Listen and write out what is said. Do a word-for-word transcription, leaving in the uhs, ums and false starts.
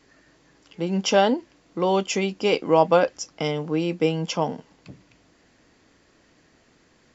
Lin Chen Loh Choo Kiat Robert and Wee Beng Chong